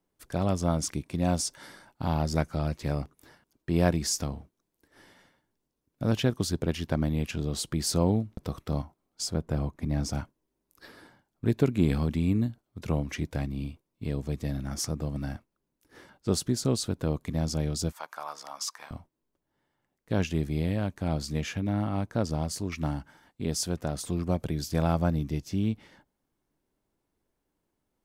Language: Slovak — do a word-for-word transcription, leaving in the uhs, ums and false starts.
kalazánsky kňaz a zakladateľ piaristov. Na začiatku si prečítame niečo zo spisov tohto svätého kňaza. V liturgii hodín v druhom čítaní je uvedené nasledovné. Zo spisov svätého kňaza Jozefa Kalazánskeho. Každý vie, aká vznešená a aká záslužná je svätá služba pri vzdelávaní detí